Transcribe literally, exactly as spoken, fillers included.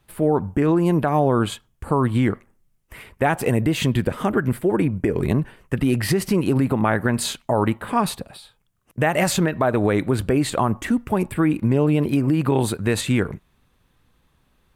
four billion dollars per year. That's in addition to the one hundred forty billion dollars that the existing illegal migrants already cost us. That estimate, by the way, was based on two point three million illegals this year.